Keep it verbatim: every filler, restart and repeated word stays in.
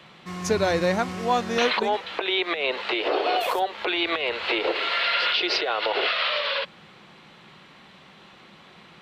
today. They haven't won the opening. Complimenti, complimenti, ci siamo.